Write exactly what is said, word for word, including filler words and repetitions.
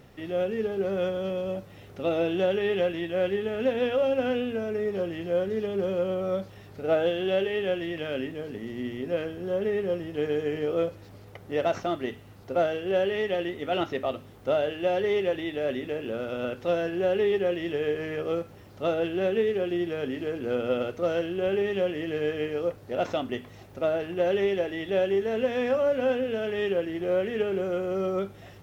Et rassembler. Et balancer, pardon. Et rassembler.